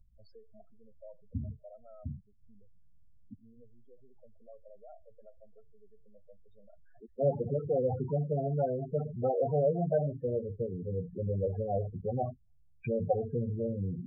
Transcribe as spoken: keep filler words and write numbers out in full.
no sé, como que yo no estaba preparado para nada de ese estilo. Y me dice así, controlado para allá, o te la compras desde que te la compras en la... Bueno, por cierto, la situación segunda de esto, no, o sea, hay un par de ustedes de serie, de la relación a este tema, que me parecen bien